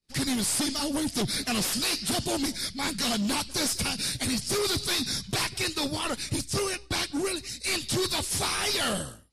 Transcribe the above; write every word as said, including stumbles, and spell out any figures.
Couldn't even see my way through. And a snake jumped on me. My God, not this time. And he threw the thing back in the water. He threw it back really into the fire.